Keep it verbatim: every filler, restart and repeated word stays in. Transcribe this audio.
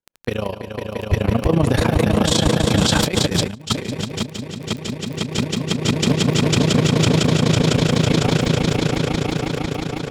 Pero, pero, pero, pero no podemos dejar que nos, que nos afecte. Tenemos que...